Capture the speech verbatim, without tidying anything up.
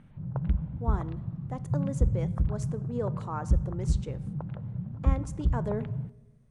One, that Elizabeth was the real cause of the mischief, and the other,